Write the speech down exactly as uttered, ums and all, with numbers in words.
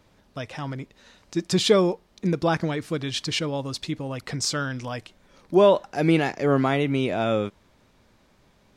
like how many to, to show in the black and white footage to show all those people like concerned, like. Well, I mean, it reminded me of